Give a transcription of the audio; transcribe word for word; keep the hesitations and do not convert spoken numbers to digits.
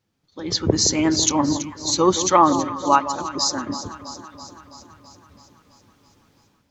place with a sandstorm so strong that it blots out the sun.